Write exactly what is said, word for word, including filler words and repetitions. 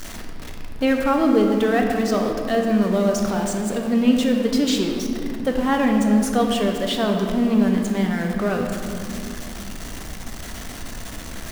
They are probably the direct result, as in the lowest classes, of the nature of the tissues, the patterns and the sculpture of the shell depending on its manner of growth.